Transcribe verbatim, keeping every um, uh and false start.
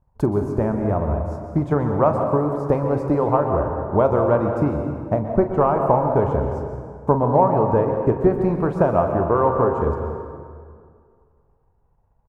to withstand the elements, featuring rust-proof stainless steel hardware, weather-ready teeth, and quick-dry foam cushions. For Memorial Day, get fifteen percent off your Burrow purchase